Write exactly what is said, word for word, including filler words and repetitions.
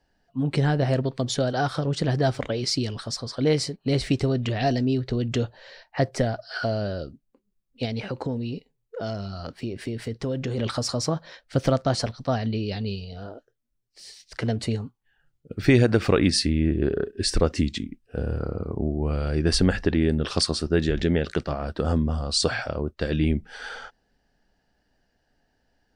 ممكن هذا هيربطنا بسؤال آخر، وش الأهداف الرئيسية للخصخصة؟ ليش ليش في توجه عالمي وتوجه حتى آه يعني حكومي آه في في في التوجه إلى الخصخصة في ثلاثة عشر قطاع اللي يعني آه تكلمت فيهم؟ في هدف رئيسي استراتيجي، آه وإذا سمحت لي أن الخصخصة تجعل جميع القطاعات وأهمها الصحة والتعليم